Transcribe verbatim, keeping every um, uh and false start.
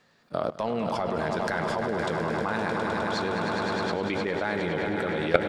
ต้องคอยบริหารจัดการข้อมูลจำนวนมากซึ่งเพราะว่า Big Data นี่เราพูดกันมาเยอะ